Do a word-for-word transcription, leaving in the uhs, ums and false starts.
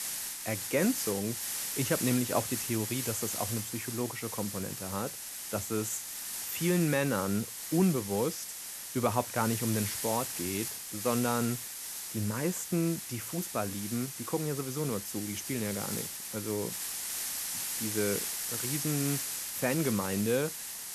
Ergänzung, ich habe nämlich auch die Theorie, dass das auch eine psychologische Komponente hat, dass es vielen Männern unbewusst überhaupt gar nicht um den Sport geht, sondern die meisten, die Fußball lieben, die gucken ja sowieso nur zu, die spielen ja gar nicht. Also diese riesen Fangemeinde